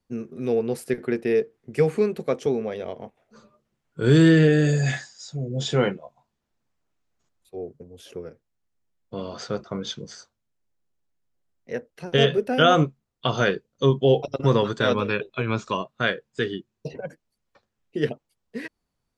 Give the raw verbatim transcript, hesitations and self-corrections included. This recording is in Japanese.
んのを載せてくれて、魚粉とか超うまいな。ええー、それ面白いな。そう、面白い。ああ、それは試します。いや、ただえ、豚山、ラーメン、あ、はい。お、お、あ、な、まだお豚山な、でありますか？はい、ぜひ。いや、